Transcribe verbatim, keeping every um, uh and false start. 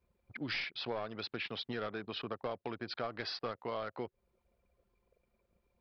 už svolání bezpečnostní rady, to jsou taková politická gesta, taková jako